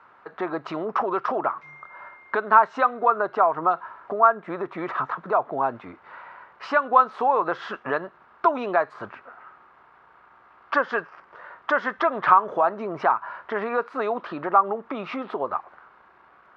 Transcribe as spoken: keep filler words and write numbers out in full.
这个警务处的处长，跟他相关的叫什么公安局的局长，他不叫公安局，相关所有的事人都应该辞职。这是这是正常环境下，这是一个自由体制当中必须做到的。